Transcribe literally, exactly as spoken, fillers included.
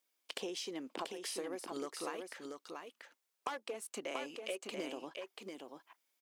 Education and public service look like? Look like? Our guest today, Ed Kniddle,